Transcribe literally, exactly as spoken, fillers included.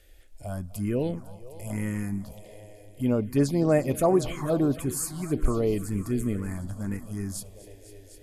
uh, deal. And, you know, Disneyland, it's always harder to see the parades in Disneyland than it is